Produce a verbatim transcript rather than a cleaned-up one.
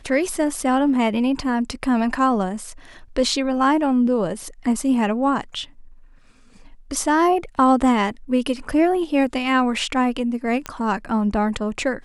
Teresa seldom had any time to come and call us, but she relied on Louis, as he had a watch. Beside all that, we could clearly hear the hour strike in the great clock on Darnetal Church.